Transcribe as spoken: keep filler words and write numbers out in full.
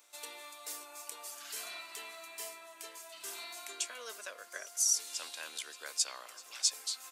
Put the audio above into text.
Try to live without regrets. Sometimes regrets are our blessings.